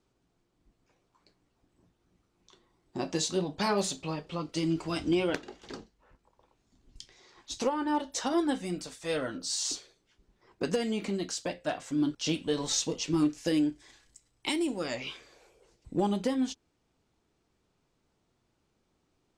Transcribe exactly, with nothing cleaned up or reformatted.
Had this little power supply plugged in quite near it. It's throwing out a ton of interference. But then you can expect that from a cheap little switch mode thing. Anyway, want to demonstrate?